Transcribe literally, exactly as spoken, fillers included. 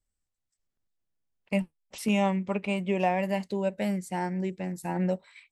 Qué opción, porque yo la verdad estuve pensando y pensando